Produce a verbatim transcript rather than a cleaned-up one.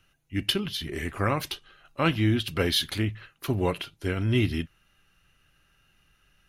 Utility aircraft are used basically for what they are needed.